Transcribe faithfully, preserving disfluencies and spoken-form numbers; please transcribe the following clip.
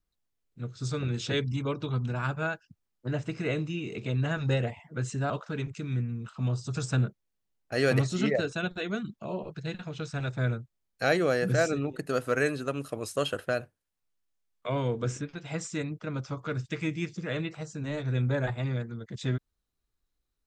خصوصا ان الشايب دي برضو كنا بنلعبها. انا افتكر الايام دي كانها امبارح، بس ده اكتر يمكن من خمستاشر سنه. ايوه دي حقيقة. خمستاشر سنه تقريبا، اه بتهيألي خمستاشر سنه فعلا. ايوه هي بس فعلا ممكن تبقى في الرينج ده من خمستاشر فعلا. اه بس انت تحس ان انت لما تفكر تفتكر دي تفتكر الايام دي، تحس ان هي كانت امبارح يعني، ما ما كانتش